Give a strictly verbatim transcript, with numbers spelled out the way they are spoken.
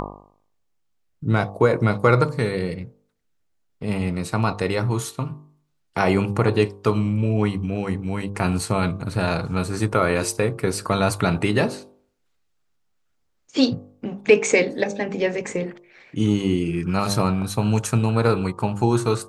Me acuer- me acuerdo que en esa materia justo hay un proyecto muy, muy, muy cansón. O sea, no sé si todavía esté, que es con las plantillas. Sí, de Excel, las plantillas de Excel. Y no, son, son muchos números muy confusos.